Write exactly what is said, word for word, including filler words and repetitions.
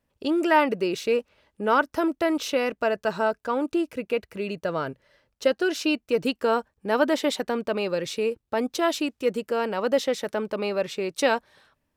England देशे Northamptonshire परतः county cricket क्रीडितवान्, चतुर्शीत्यधिक नवदशशतं तमे वर्षे, पञ्चाशीत्यधिक नवदशशतं तमे वर्षे च